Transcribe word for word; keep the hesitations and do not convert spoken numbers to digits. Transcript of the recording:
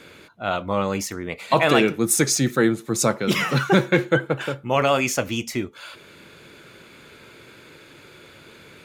uh, Mona Lisa remake. Updated and like, with sixty frames per second. Mona Lisa V two.